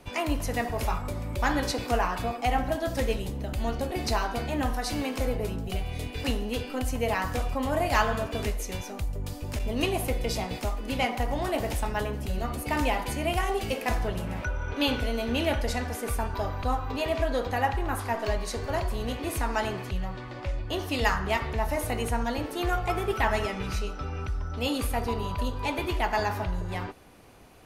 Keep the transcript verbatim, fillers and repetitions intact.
A inizio tempo fa, quando il cioccolato era un prodotto d'élite, molto pregiato e non facilmente reperibile, quindi considerato come un regalo molto prezioso. Nel millesettecento diventa comune per San Valentino scambiarsi regali e cartoline, mentre nel milleottocentosessantotto viene prodotta la prima scatola di cioccolatini di San Valentino. In Finlandia la festa di San Valentino è dedicata agli amici, negli Stati Uniti è dedicata alla famiglia.